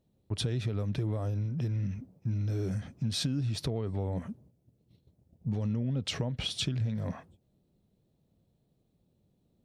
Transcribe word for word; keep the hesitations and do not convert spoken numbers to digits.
reportage, eller om det var en, en, en, øh, en sidehistorie, hvor, hvor nogle af Trumps tilhængere